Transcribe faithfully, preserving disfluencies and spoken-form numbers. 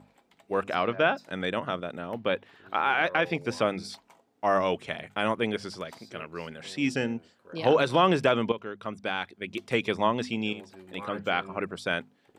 work out of that, and they don't have that now. But I, I think the Suns are okay. I don't think this is like going to ruin their season. Yeah. Oh, as long as Devin Booker comes back, they get, take as long as he needs, and he comes back one hundred percent.